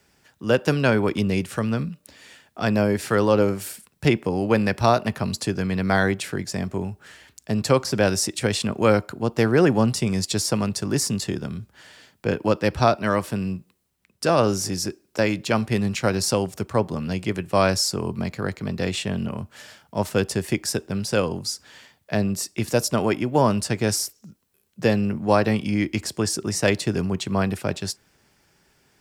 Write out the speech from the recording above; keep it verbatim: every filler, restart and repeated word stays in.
Let them know what you need from them. I know for a lot of people, when their partner comes to them in a marriage, for example, and talks about a situation at work, what they're really wanting is just someone to listen to them. But what their partner often does is they jump in and try to solve the problem. They give advice or make a recommendation or offer to fix it themselves. And if that's not what you want, I guess, then why don't you explicitly say to them, would you mind if I just